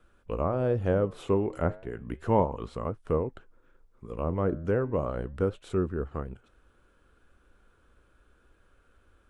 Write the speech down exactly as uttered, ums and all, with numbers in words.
but I have so acted because I felt that I might thereby best serve your highness.